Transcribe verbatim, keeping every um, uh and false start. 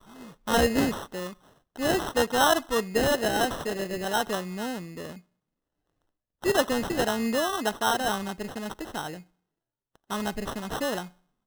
Hai visto? Queste carpo deve essere regalate al mondo. Si lo considera un dono da fare a una persona speciale, a una persona sola.